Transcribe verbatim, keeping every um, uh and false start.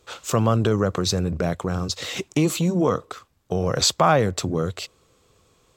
from underrepresented backgrounds. If you work or aspire to work